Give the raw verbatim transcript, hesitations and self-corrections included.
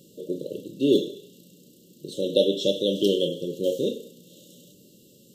that we're going to do. Just want to double check that I'm doing everything correctly.